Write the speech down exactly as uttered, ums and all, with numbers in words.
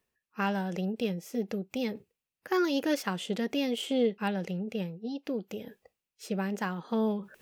花了 零点四度电，看了一个小时的电视，花了 零点一度电。洗完澡后，